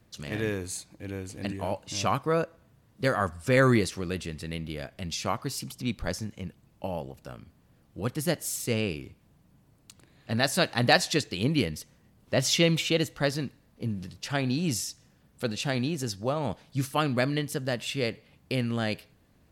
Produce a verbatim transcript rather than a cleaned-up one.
man. It is. It is. India. And all, yeah. chakra, there are various religions in India, and chakra seems to be present in all of them. What does that say? And that's not, and that's just the Indians. That same shit is present in the Chinese, for the Chinese as well. You find remnants of that shit in like